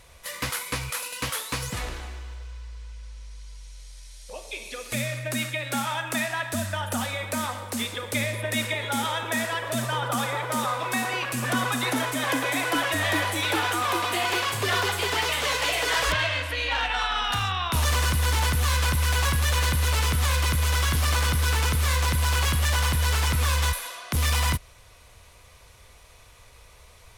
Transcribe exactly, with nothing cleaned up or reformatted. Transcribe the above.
जो केसरी के लाल मेरा छोटा साएगा, जो केसरी के लाल मेरा छोटा साएगा, मेरी राम जी से कह देना जय सिया राम, मेरी राम जी से कह देना जय सिया राम।